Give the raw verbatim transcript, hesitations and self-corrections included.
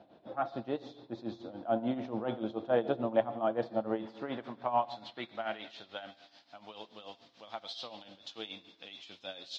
passages. This is unusual. Regulars will tell you it doesn't normally happen like this. I'm going to read three different parts and speak about each of them, and we'll we'll we'll have a song in between each of those.